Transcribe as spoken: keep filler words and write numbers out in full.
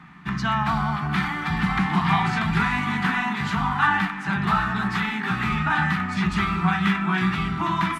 我好想对你对你宠爱，才短短几个礼拜，心情坏因为你不